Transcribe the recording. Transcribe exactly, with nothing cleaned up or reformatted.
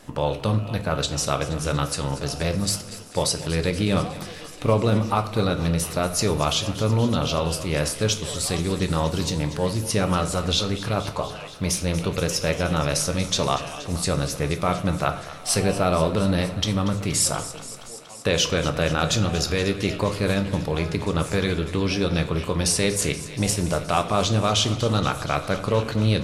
Bolton, nekadašnji savjetnik za nacionalnu bezbednost, posetili region. Problem aktuelne administracije u Vašingtonu, nažalost, jeste što su se ljudi na određenim pozicijama zadržali kratko. Mislim tu pre svega na Wesa Mitchella, funkcioner State Departmenta, sekretara odbrane Jima Matisa. Teško je na taj način obezbediti koherentnu politiku na periodu duži od nekoliko meseci. Mislim da ta pažnja Vašingtona na kratak rok nije